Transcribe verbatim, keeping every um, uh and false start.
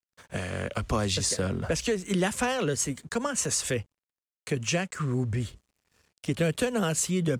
euh, a pas agi parce que, seul. Parce que l'affaire, là, c'est comment ça se fait que Jack Ruby, qui est un tenancier de